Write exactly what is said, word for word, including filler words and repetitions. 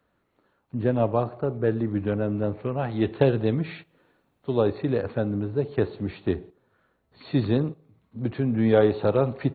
Cenab-ı Hak da belli bir dönemden sonra yeter demiş, dolayısıyla Efendimiz de kesmişti. Sizin bütün dünyayı saran fitne